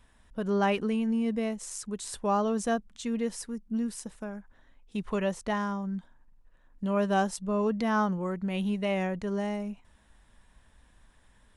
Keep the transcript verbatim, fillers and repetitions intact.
But lightly in the abyss, which swallows up Judas with Lucifer, he put us down, nor thus bowed downward may he there delay.